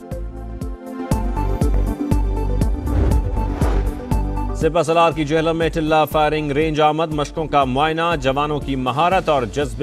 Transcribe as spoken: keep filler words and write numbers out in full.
सिपह सलार की जेहलम में टिल्ला firing range आमद, मशकों का मुआयना, जवानों की महारत और जज्बे